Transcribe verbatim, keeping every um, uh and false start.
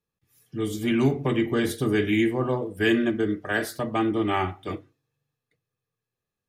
Lo sviluppo di questo velivolo venne ben presto abbandonato.